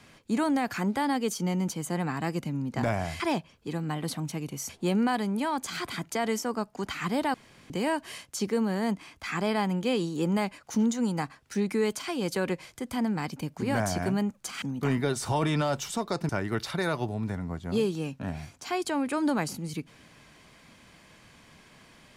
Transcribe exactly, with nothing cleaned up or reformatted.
이런 날 간단하게 지내는 제사를 말하게 됩니다. 네. 달해 이런 말로 정착이 됐어요. 옛말은요 차 다자를 써갖고 달해라고 하는데요. 지금은 달해라는 게 이 옛날 궁중이나 불교의 차 예절을 뜻하는 말이 됐고요. 네. 지금은 차입니다. 그러니까 설이나 추석 같은 자 이걸 차례라고 보면 되는 거죠. 예예. 예. 네. 차이점을 좀 더 말씀드릴게요.